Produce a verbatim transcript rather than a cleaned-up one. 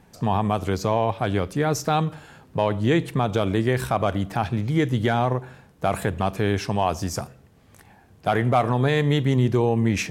محمد رضا حیاتی هستم با یک مجله خبری تحلیلی دیگر در خدمت شما عزیزان. در این برنامه می‌بینید و می‌شنوید